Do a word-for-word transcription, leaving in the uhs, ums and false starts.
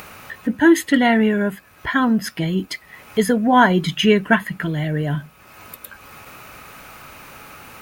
The postal area of Poundsgate is a wide geographical area.